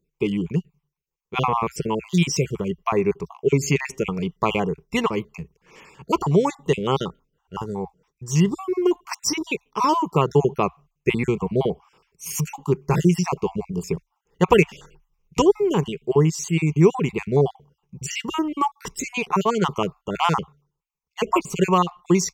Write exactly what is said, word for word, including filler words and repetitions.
っていうね。あその、いいシェフがいっぱいいるとか、美味しいレストランがいっぱいあるっていうのが一点。あともう一点は、あの、自分の口に合うかどうかっていうのも、すごく大事だと思うんですよ。やっぱり、どんなに美味しい料理でも、自分の口に合わなかったら、やっぱりそれは美味し